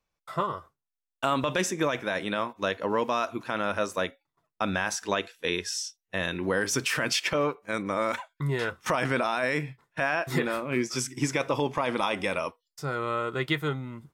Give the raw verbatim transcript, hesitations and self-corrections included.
Huh. Um, but basically like that, you know, like a robot who kind of has like a mask-like face and wears a trench coat and the yeah. private eye hat, you know, he's just, he's got the whole private eye getup. So uh, they give him